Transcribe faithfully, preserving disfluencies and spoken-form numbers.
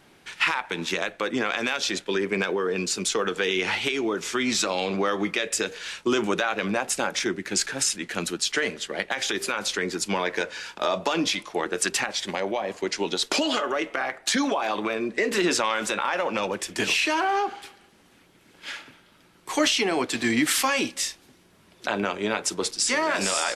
happened yet, but, you know, and now she's believing that we're in some sort of a Hayward free zone where we get to live without him. And that's not true, because custody comes with strings, right? Actually, it's not strings. It's more like a, a bungee cord that's attached to my wife, which will just pull her right back to Wild Wind into his arms, and I don't know what to do. Shut up. Of course you know what to do. You fight. I know. You're not supposed to say yes. that. No, I...